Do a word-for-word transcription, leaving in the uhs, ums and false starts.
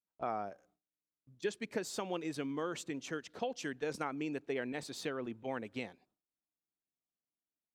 uh, just because someone is immersed in church culture does not mean that they are necessarily born again.